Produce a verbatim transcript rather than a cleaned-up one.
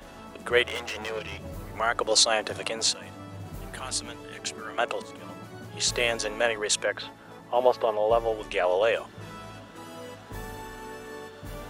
Great ingenuity, remarkable scientific insight, and consummate experimental skill, he stands in many respects almost on a level with Galileo.